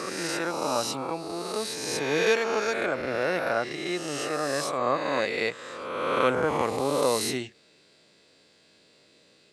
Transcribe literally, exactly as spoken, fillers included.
como cinco puntos. Eh, recuerdo que la primera de Karate Kid no hicieron eso, ¿no? Como de golpe por puntos, sí.